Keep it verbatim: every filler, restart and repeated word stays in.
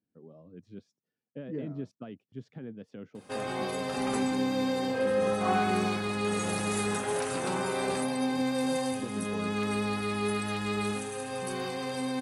well. It's just, uh, yeah. and just like, just kind of the social stuff.